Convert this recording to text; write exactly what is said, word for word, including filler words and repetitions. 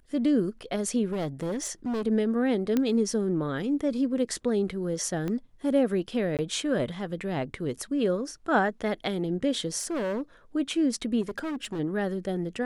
The Duke, as he read this, made a memorandum in his own mind that he would explain to his son that every carriage should have a drag to its wheels, but that an ambitious soul would choose to be the coachman rather than the driver.